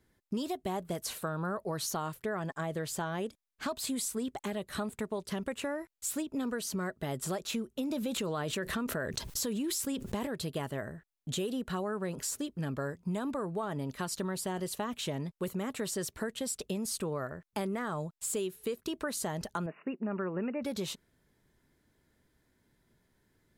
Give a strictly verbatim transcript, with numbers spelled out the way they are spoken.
Need a bed that's firmer or softer on either side? Helps you sleep at a comfortable temperature? Sleep Number Smart Beds let you individualize your comfort, so you sleep better together. J D Power ranks Sleep Number number one in customer satisfaction with mattresses purchased in-store. And now, save fifty percent on the Sleep Number limited edition.